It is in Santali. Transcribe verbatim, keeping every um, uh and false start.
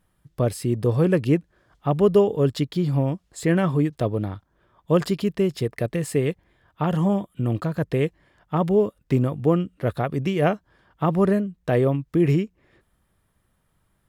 ᱯᱟᱹᱨᱥᱤ ᱫᱚᱦᱚᱭ ᱞᱟᱹᱜᱤᱫ ᱟᱵᱚᱫᱚ ᱚᱞᱪᱤᱠᱤ ᱦᱚᱸ ᱥᱮᱬᱟ ᱦᱩᱭᱩᱜ ᱛᱟᱵᱚᱱᱟ ᱾ ᱚᱞᱪᱤᱠᱤᱛᱮ ᱪᱮᱫ ᱠᱟᱛᱮ ᱥᱮ ᱟᱨᱦᱚᱸ ᱱᱚᱝᱠᱟ ᱠᱟᱛᱮ ᱟᱵᱚ ᱛᱤᱱᱟᱹᱜ ᱵᱚᱱ ᱨᱟᱠᱟᱵ ᱤᱫᱤᱜᱼᱟ ᱟᱵᱚᱨᱮᱱ ᱛᱟᱭᱚᱢ ᱯᱤᱲᱦᱤ